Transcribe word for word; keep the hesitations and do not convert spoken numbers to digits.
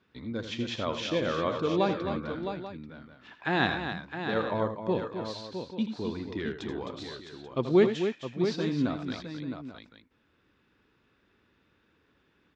that she shall share a delight in them. And there are books equally dear to us, of which we say nothing.